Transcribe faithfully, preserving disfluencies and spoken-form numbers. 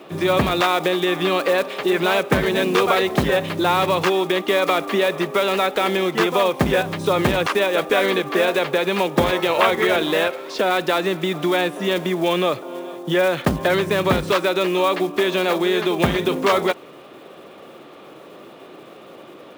The my lab and living on earth. If not a permanent, nobody care. Love a whole bank care about peer. The person that come in will give up fear. So me I tell you're pairing the bed. That bed in my going again. All girl left. Shout out Jazzy and be do and see and be one up. Yeah, everything but the source I don't know. I go page on the way. The one you the progress.